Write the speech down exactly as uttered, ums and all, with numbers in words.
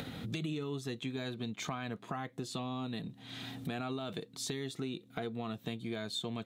videos that you guys have been trying to practice on, and man, I love it. Seriously, I want to thank you guys so much